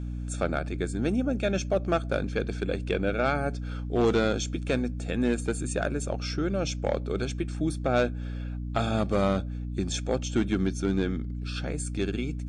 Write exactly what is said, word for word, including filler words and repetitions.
z Fanatiker sind. Wenn jemand gerne Sport macht, dann fährt er vielleicht gerne Rad oder spielt gerne Tennis. Das ist ja alles auch schöner Sport oder spielt Fußball. Aber ins Sportstudio mit so einem scheiß Gerät